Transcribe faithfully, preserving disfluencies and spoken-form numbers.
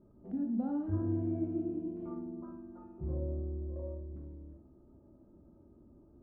Goodbye.